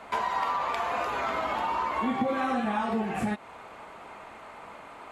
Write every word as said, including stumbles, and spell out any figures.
We put out an album ten